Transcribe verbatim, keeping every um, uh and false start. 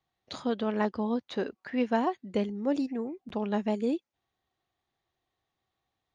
Entre dans la grotte Cueva del Molino dans la vallée.